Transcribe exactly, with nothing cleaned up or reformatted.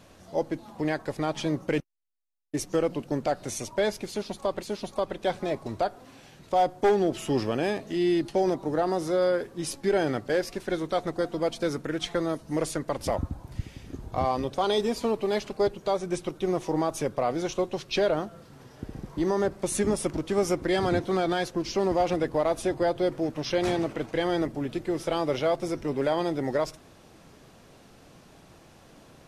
опит по някакъв начин преди да изперат от контакта с Пеевски. Всъщност това, всъщност това при тях не е контакт. Това е пълно обслужване и пълна програма за изпиране на Пеевски, в резултат на което обаче те заприличаха на мръсен парцал. А, но това не е единственото нещо, което тази деструктивна формация прави, защото вчера имаме пасивна съпротива за приемането на една изключително важна декларация, която е по отношение на предприемане на политики от страна на държавата за преодоляване на демографската